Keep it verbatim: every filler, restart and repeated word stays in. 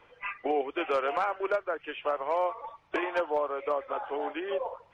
به عهده داره. معمولا در کشورها بین واردات و تولید